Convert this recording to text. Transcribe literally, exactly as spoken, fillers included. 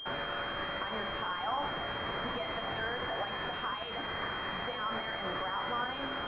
on your tile to get the dirt that likes to hide down there in the grout line.